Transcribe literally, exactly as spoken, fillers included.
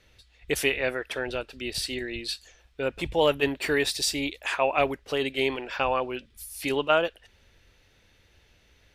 if it ever turns out to be a series. Uh, people have been curious to see how I would play the game and how I would feel about it.